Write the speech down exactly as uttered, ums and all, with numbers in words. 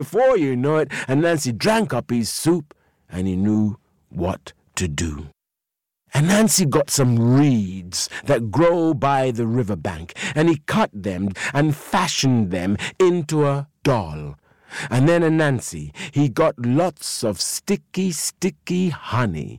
Before you know it, Anansi drank up his soup and he knew what to do. Anansi got some reeds that grow by the riverbank, and he cut them and fashioned them into a doll. And then Anansi, he got lots of sticky, sticky honey,